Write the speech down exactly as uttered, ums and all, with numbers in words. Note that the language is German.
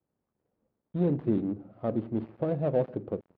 Hierentegen habe ich mich voll herausgeputzt.